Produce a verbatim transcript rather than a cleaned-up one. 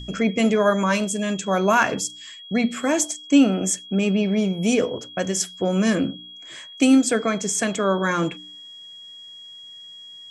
creep into our minds and into our lives, repressed things may be revealed by this full moon. Themes are going to center around